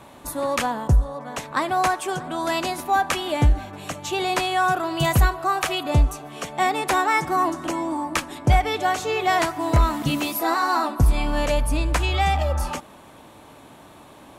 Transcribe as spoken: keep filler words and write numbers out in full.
Sober. I know what you do when it's four p m Chilling in your room, yes, I'm confident. Anytime I come through, baby, just she like one. Give me something with it in